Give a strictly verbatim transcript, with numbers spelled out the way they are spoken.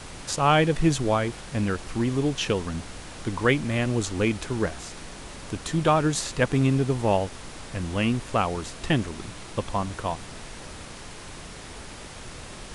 Side of his wife and their three little children, the great man was laid to rest, the two daughters stepping into the vault and laying flowers tenderly upon the coffin.